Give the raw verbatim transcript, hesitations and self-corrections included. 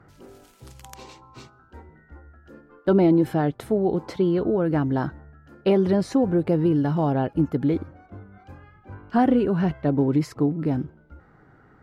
De är ungefär två och tre år gamla. Äldre än så brukar vilda harar inte bli. Harry och Herta bor i skogen.